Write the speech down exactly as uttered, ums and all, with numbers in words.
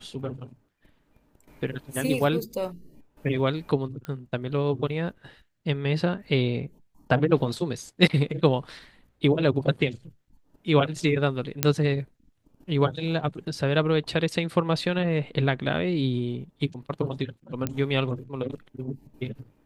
súper bueno. Pero al final Sí, igual, justo. pero igual como también lo ponía en mesa, eh, también lo consumes. Es como, igual le ocupas tiempo. Igual sigue dándole. Entonces, igual el ap- saber aprovechar esa información es, es la clave y, y comparto contigo. Por lo menos yo mi algoritmo lo lo-